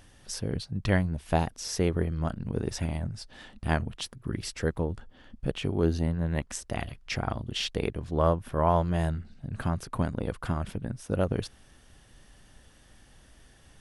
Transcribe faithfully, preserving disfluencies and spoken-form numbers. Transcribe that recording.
and tearing the fat, savoury mutton with his hands, down which the grease trickled. Petya was in an ecstatic, childish state of love for all men, and consequently of confidence that others